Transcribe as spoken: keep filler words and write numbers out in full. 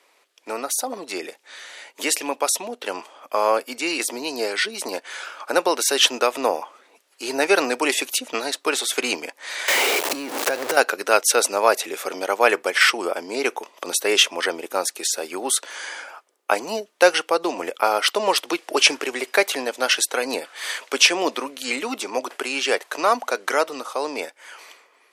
Но на самом деле, если мы посмотрим, идея изменения жизни, она была достаточно давно. И, наверное, наиболее эффективно она использовалась в Риме. И тогда, когда отцы-основатели формировали большую Америку, по-настоящему уже Американский Союз, они также подумали, а что может быть очень привлекательное в нашей стране? Почему другие люди могут приезжать к нам, как к граду на холме?